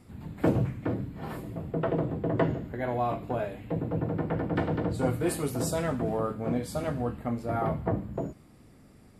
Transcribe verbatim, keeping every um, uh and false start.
I got a lot of play. So if this was the center board, when the center board comes out,